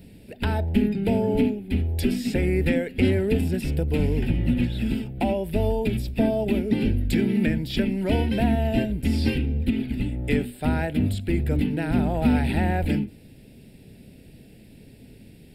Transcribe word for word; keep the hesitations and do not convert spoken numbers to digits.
I'd be bold to say they're irresistible, although it's forward to mention romance. If I don't speak 'em now, I haven't